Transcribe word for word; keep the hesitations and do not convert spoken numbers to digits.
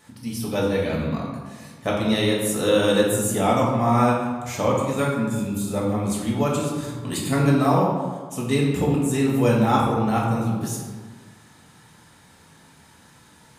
die ich sogar sehr gerne mag. Ich habe ihn ja jetzt äh, letztes Jahr nochmal geschaut, wie gesagt, in diesem Zusammenhang des Rewatches, und ich kann genau so den Punkt sehen, wo er nach und nach dann so ein bisschen